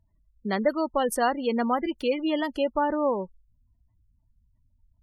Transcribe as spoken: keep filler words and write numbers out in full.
Nandagopal sir என்ன மாதிரி கேள்வியெல்லாம் கேட்பாரோ?